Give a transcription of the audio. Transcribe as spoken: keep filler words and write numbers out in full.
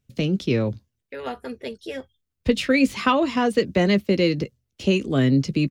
Thank you. You're welcome. Thank you. Patrice, how has it benefited Caitlin to be